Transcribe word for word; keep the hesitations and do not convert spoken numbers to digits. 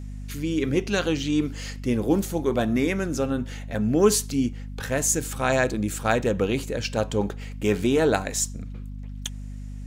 wie im Hitlerregime den Rundfunk übernehmen, sondern er muss die Pressefreiheit und die Freiheit der Berichterstattung gewährleisten.